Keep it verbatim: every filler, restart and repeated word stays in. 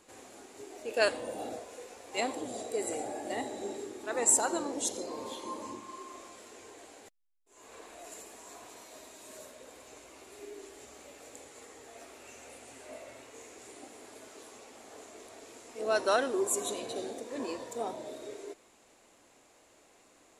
Fica dentro, quer dizer, né? Atravessada no bisturi. Eu adoro luzes, gente, é muito bonito, ó.